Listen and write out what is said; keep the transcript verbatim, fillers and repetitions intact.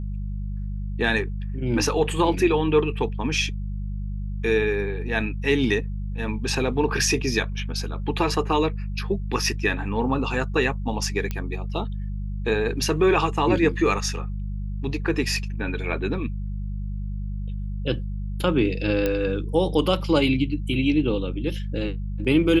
Yani Hmm. mesela otuz altı ile on dördü toplamış. Ee, yani elli. Yani mesela bunu kırk sekiz yapmış mesela. Bu tarz hatalar çok basit yani. Hani normalde hayatta yapmaması gereken bir hata. Ee, mesela böyle hatalar Hı. yapıyor ara sıra. Bu dikkat eksikliğindendir herhalde, değil mi? E, tabii e, o odakla ilgili ilgili de olabilir. E, benim böyle